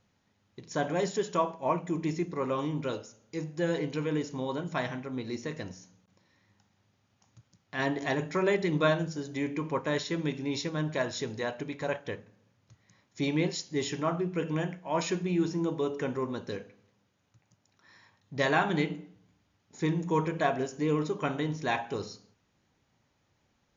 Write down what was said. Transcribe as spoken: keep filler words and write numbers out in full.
It's advised to stop all Q T C prolonging drugs if the interval is more than five hundred milliseconds. And electrolyte imbalances due to potassium, magnesium and calcium, they are to be corrected. Females, they should not be pregnant or should be using a birth control method. Delaminate film coated tablets, they also contains lactose.